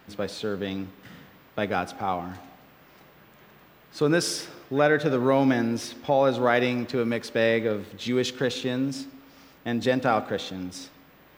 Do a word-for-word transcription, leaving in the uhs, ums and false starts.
by serving by God's power. So in this letter to the Romans, Paul is writing to a mixed bag of Jewish Christians and Gentile Christians.